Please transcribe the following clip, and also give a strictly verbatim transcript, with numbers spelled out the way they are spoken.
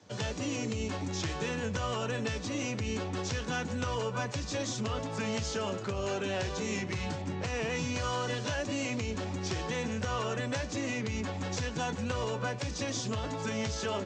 قدیمی چه دلدار نجیبی، چقدر لابت چشمات توی شاهکار عجیبی. ای یار قدیمی چه دلدار نجیبی، چقدر لابت چشمات توی شاهکار